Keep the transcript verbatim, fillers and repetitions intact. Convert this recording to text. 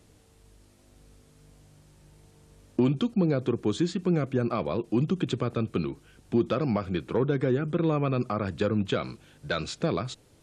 Untuk mengatur posisi pengapian awal untuk kecepatan penuh, putar magnet roda gaya berlawanan arah jarum jam dan setelah